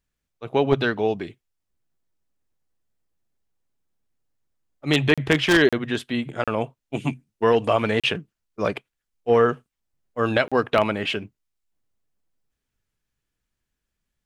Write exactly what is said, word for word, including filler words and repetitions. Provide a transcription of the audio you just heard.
Like, what would their goal be? I mean, big picture, it would just be, I don't know, world domination, like, or or network domination.